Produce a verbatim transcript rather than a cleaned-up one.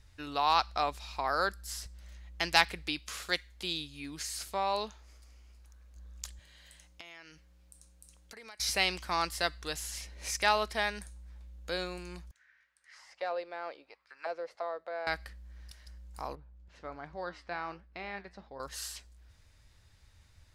a lot of hearts, and that could be pretty useful. And pretty much same concept with skeleton. Boom. Skelly mount, you get the nether star back. I'll throw my horse down, and it's a horse.